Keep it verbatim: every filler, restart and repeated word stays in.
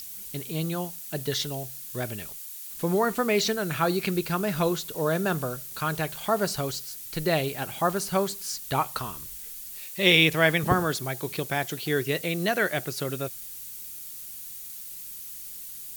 in annual additional revenue. For more information on how you can become a host or a member, contact Harvest Hosts today at harvest hosts dot com. Hey, Thriving Farmers, Michael Kilpatrick here with yet another episode of the